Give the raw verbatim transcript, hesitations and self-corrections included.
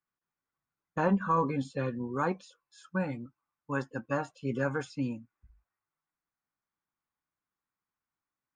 Ben Hogan said Wright's swing was the best he'd ever seen.